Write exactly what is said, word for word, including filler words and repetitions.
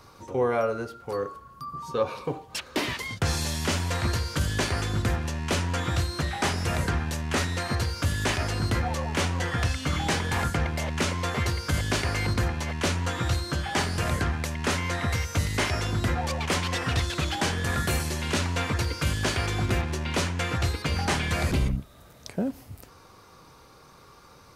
pour out of this port. So